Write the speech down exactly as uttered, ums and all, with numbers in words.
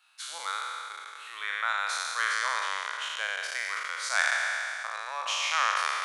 Woman, Julia Mass, praise God, distinguished the sect, and a large charity.